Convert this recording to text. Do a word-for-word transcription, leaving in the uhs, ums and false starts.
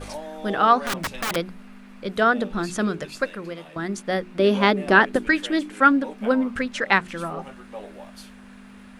When all had departed, it dawned upon some of the quicker-witted ones that they had got the preachment from the women preacher after all.